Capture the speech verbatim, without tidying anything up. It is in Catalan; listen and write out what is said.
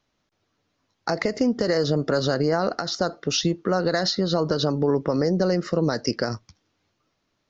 Aquest interès empresarial ha estat possible gràcies al desenvolupament de la informàtica.